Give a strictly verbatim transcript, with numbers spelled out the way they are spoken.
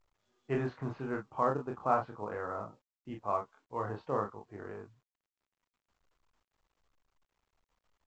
It is considered part of the classical era, epoch, or historical period.